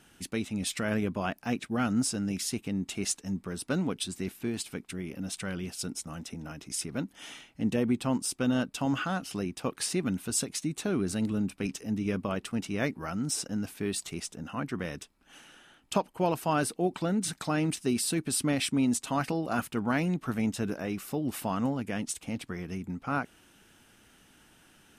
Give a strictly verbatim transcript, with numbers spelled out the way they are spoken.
He's beating Australia by eight runs in the second test in Brisbane, which is their first victory in Australia since nineteen ninety-seven. And debutant spinner Tom Hartley took seven for sixty-two as England beat India by twenty-eight runs in the first test in Hyderabad. Top qualifiers Auckland claimed the Super Smash men's title after rain prevented a full final against Canterbury at Eden Park.